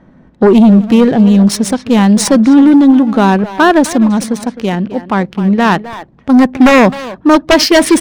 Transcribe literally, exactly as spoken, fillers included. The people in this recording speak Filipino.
o ihimpil ang iyong sasakyan sa dulo ng lugar para sa mga sasakyan o parking lot. Pangatlo, magpasya sa